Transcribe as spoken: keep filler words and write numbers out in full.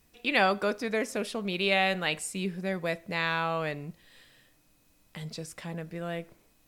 you know, go through their social media and like see who they're with now and and just kind of be like,